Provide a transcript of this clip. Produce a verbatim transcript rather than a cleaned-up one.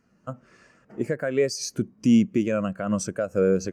Είχα καλή αίσθηση του τι πήγαινα να κάνω σε κάθε, σε